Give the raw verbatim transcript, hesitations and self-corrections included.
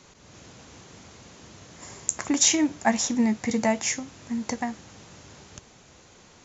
включи архивную передачу нтв